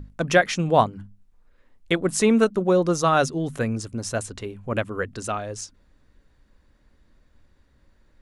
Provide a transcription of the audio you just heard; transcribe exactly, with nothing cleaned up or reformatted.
Objection one. It would seem that the will desires all things of necessity, whatever it desires.